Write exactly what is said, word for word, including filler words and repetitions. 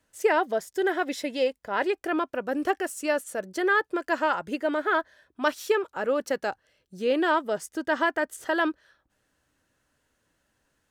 अस्य वस्तुनः विषये कार्यक्रमप्रबन्धकस्य सर्जनात्मकः अभिगमः मह्यम् अरोचत, येन वस्तुतः तत् स्थलं